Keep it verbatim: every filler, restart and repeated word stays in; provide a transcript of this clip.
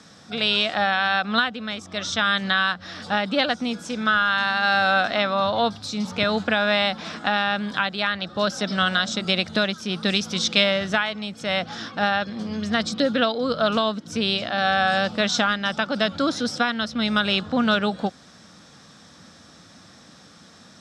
mladima iz Kršana, djelatnicima evo, općinske uprave, Arijani posebno, našoj direktorici turističke zajednice. Znači tu je bilo lovci Kršana, tako da tu su stvarno smo imali puno ruku.